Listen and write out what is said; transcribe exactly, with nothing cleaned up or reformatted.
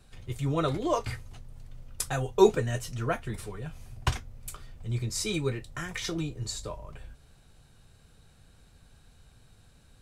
If you want to look, I will open that directory for you, and you can see what it actually installed.